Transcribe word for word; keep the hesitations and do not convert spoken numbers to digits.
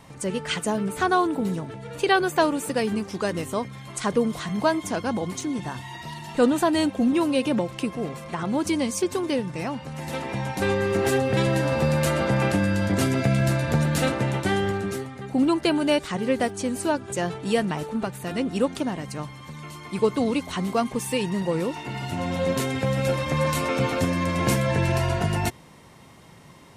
갑자기 가장 사나운 공룡 티라노사우루스가 있는 구간에서 자동 관광차가 멈춥니다. 변호사는 공룡에게 먹히고 나머지는 실종되는데요. 공룡 때문에 다리를 다친 수학자 이안 말콤 박사는 이렇게 말하죠. 이것도 우리 관광 코스에 있는 거요?